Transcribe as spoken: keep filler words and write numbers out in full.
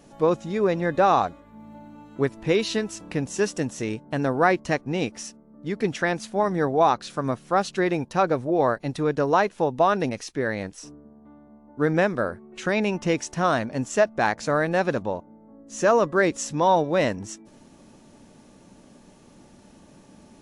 both you and your dog. With patience, consistency, and the right techniques, you can transform your walks from a frustrating tug-of-war into a delightful bonding experience. Remember, training takes time and setbacks are inevitable. Celebrate small wins,